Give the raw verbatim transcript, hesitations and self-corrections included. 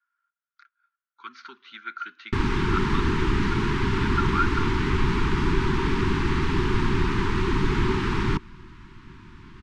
Konstruktive Kritik und Anpassungen.